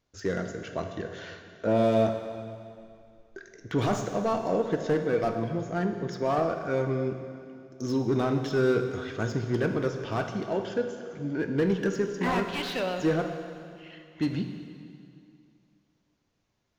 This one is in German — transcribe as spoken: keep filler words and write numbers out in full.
ist ja ganz entspannt hier. Äh, du hast aber auch, jetzt fällt mir gerade noch was ein, und zwar ähm, sogenannte, ich weiß nicht, wie nennt man das, Party-Outfits? Nenne ich das jetzt mal? Ah, Casual. Sie hat, wie, wie?